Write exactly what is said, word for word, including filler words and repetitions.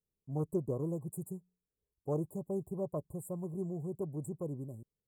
ମୋତେ ଡର ଲାଗୁଛି ଯେ ପରୀକ୍ଷା ପାଇଁ ଥିବା ପାଠ୍ୟ ସାମଗ୍ରୀ ମୁଁ ହୁଏତ ବୁଝିପାରିବି ନାହିଁ।